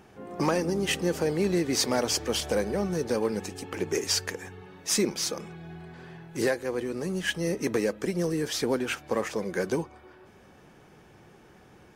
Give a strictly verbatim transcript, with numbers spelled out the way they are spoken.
Моя нынешняя фамилия весьма распространенная и довольно-таки плебейская. Симпсон. Я говорю нынешняя, ибо я принял ее всего лишь в прошлом году.